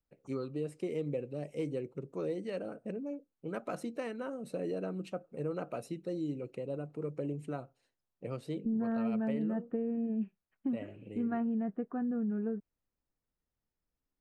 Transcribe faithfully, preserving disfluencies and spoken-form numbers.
Y vos veías que en verdad ella, el cuerpo de ella era, era una, una pasita de nada, o sea, ella era mucha, era una pasita y lo que era era puro pelo inflado. Eso sí, No, botaba pelo imagínate, terrible. imagínate cuando uno los